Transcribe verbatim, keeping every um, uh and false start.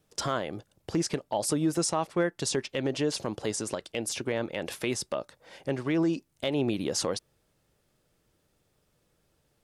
time, police can also use the software to search images from places like Instagram and Facebook, and really any media source.